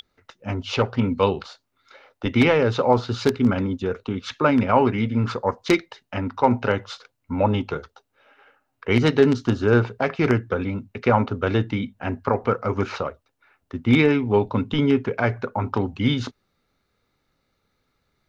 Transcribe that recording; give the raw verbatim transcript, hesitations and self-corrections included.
and shocking bills. The D A has asked the city manager to explain how readings are checked and contracts monitored. Residents deserve accurate billing, accountability, and proper oversight. The D A will continue to act until these